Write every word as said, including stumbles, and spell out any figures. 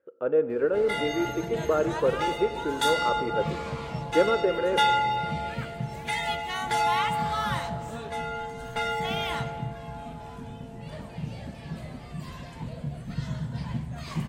અને નિર્ણયો જેવી ટિકિટ બારી પરની હિટ ફિલ્મો આપી હતી, જેમાં તેમણે